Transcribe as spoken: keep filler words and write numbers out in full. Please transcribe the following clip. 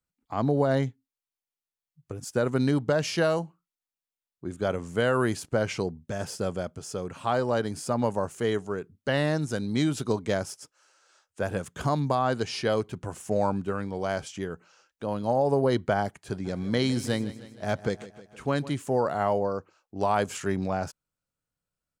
I'm away. But instead of a new best show, we've got a very special best of episode highlighting some of our favorite bands and musical guests that have come by the show to perform during the last year, going all the way back to the amazing, epic twenty-four hour live stream last